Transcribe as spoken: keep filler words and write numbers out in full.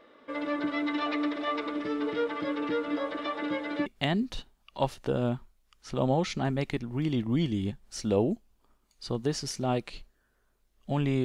End of the slow motion I make it really really slow, so this is like only